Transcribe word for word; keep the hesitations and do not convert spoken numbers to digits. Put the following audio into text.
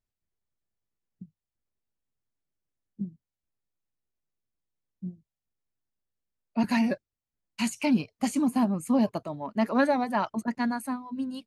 うん、うん。わかる。確かに。私も多分そうやったと思う。なんかわざわざお魚さんを見に行